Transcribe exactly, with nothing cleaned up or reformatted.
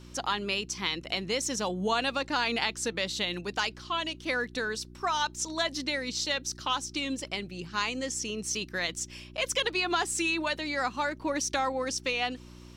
on May tenth, and this is a one-of-a-kind exhibition with iconic characters, props, legendary ships, costumes, and behind-the-scenes secrets. It's going to be a must-see whether you're a hardcore Star Wars fan